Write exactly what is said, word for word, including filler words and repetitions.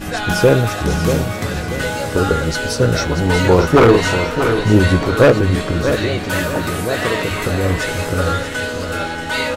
Специально, специально. Да, не специально, чтобы не было ни депутата, ни президента, ни губернатора, как в Таганском крае.